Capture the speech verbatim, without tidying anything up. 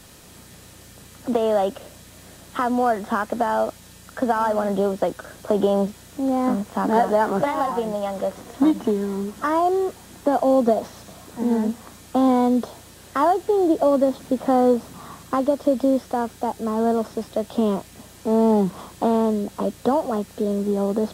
they, like, have more to talk about, because all I want to do is, like, play games. Yeah. Talk that, that much. But I like being the youngest. Me too. I'm the oldest. Mm-hmm. And I like being the oldest because I get to do stuff that my little sister can't. Mm. And I don't like being the oldest